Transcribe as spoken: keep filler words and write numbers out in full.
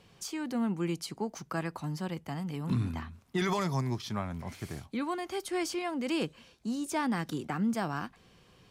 치유 등을 물리치고 국가를 건설했다는 내용입니다. 음, 일본의 건국 신화는 어떻게 돼요? 일본은 태초에 신령들이 이자나기 남자와